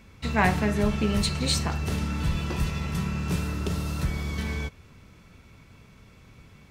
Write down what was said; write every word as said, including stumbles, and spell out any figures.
A gente vai fazer o peeling de cristal.